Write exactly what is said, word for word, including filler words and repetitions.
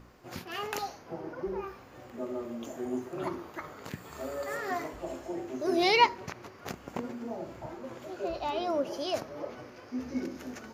有鱼的，这是还有鱼。